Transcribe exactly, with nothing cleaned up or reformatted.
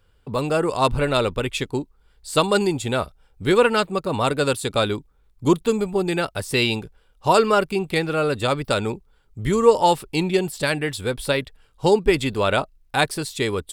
బంగారు ఆభరణాల పరీక్షకు సంబంధించిన వివరణాత్మక మార్గదర్శకాలు, గుర్తింపు పొందిన అస్సేయింగ్, హాల్ మార్కింగ్ కేంద్రాల జాబితాను bureau of Indian standards web site home page ద్వారా యాక్సెస్ చేయవచ్చు.